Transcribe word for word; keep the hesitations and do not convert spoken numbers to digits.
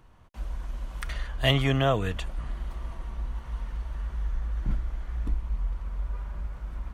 And you know it.